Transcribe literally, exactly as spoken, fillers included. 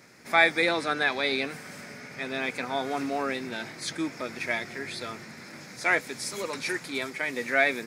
Five bales on that wagon, and then I can haul one more in the scoop of the tractor. So sorry if it's a little jerky. I'm trying to drive and